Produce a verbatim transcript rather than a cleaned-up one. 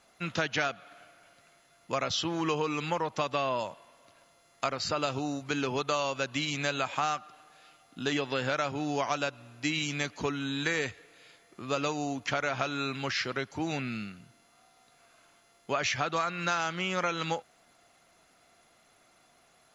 انتجب ورسوله المرتضى أرسله بالهدى ودين الحق ليظهره على الدين كله ولو كره المشركون وأشهد أن أمير المؤمنين